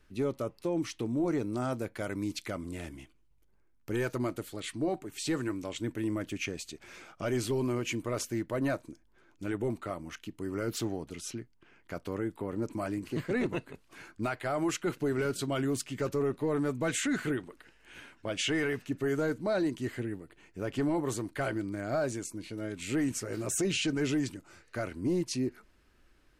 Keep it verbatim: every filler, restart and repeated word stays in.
идет о том, что море надо кормить камнями. При этом это флешмоб, и все в нем должны принимать участие. А резоны очень простые и понятны. На любом камушке появляются водоросли, которые кормят маленьких рыбок. На камушках появляются моллюски, которые кормят больших рыбок. Большие рыбки поедают маленьких рыбок. И таким образом каменный оазис начинает жить своей насыщенной жизнью. Кормите